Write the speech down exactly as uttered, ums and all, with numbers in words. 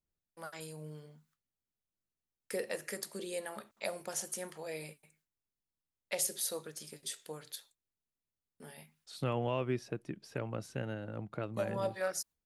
meio um. A categoria não é um passatempo, é esta pessoa pratica desporto, não é? Se não é um hobby, se é, tipo, se é uma cena um bocado É mais. um hobby ou